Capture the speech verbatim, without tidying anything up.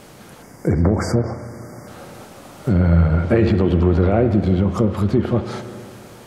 in Bokstel. Uh, eentje op de boerderij, die dus ook coöperatief was.